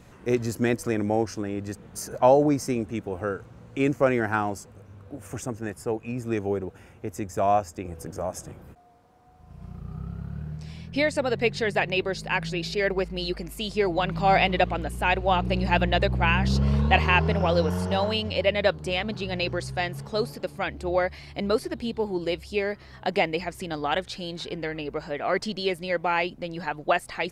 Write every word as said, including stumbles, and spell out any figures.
It just mentally and emotionally, just always seeing people hurt in front of your house for something that's so easily avoidable. It's exhausting, it's exhausting. Here are some of the pictures that neighbors actually shared with me. You can see here one car ended up on the sidewalk. Then you have another crash that happened while it was snowing. It ended up damaging a neighbor's fence close to the front door. And most of the people who live here, again, they have seen a lot of change in their neighborhood. R T D is nearby. Then you have West High